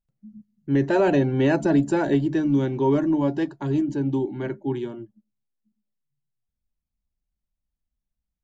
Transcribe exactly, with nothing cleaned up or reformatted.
Metalaren meatzaritza egiten duen gobernu batek agintzen du Merkurion.